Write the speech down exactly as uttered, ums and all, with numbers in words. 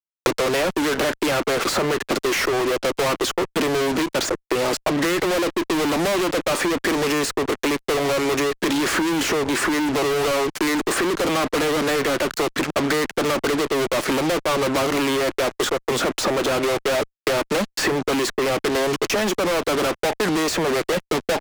होने हैं तो ये डायरेक्ट यहाँ पे सबमिट करते शो हो जाता है, तो आप इसको रिमूव भी कर सकते हैं। अपडेट वाला क्योंकि वो लंबा हो जाता है काफी, फिर मुझे इसके ऊपर क्लिक करूंगा, मुझे फिर ये फील्ड शो की फील्ड भरूंगा, फील्ड को फिल करना पड़ेगा नए डाटा को, फिर अपडेट करना पड़ेगा, तो वो काफी लंबा काम है। बाहर लिया है कि आपको इसका कॉन्सेप्ट समझ आ गया हो कि आपने सिंपल इसको यहाँ पे नेम को चेंज करना होता है। अगर आप पॉकेट बेस में देखें तो